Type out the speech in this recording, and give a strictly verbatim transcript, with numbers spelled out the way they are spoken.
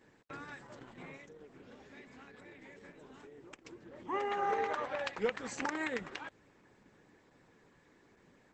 You have to swing.